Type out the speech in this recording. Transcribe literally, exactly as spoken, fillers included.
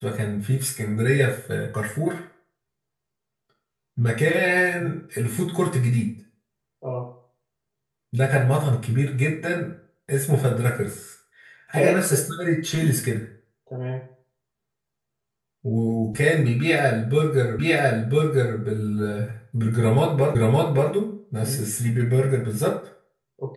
فكان في في اسكندريه في كارفور مكان الفود كورت الجديد. اه. ده كان مطعم كبير جدا اسمه فادراكرز، حاجه نفس ستايل تشيلز كده. تمام. وكان بيبيع البرجر بيع البرجر بال بالجرامات برضه جرامات برضو نفس مم. ثري بي برجر بالظبط.